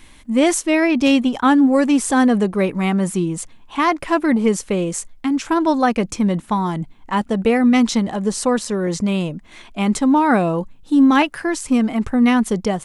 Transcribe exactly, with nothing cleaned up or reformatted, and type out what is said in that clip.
This very day the unworthy son of the great Ramesses had covered his face and trembled like a timid fawn at the bare mention of the sorcerer's name, and tomorrow he might curse him and pronounce a death